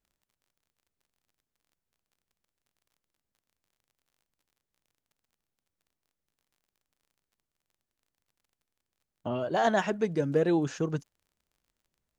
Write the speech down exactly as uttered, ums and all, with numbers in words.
آه لا، انا احب الجمبري والشوربه.